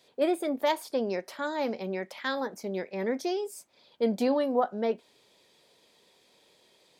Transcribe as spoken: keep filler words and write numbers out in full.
It is investing your time and your talents and your energies in doing what makes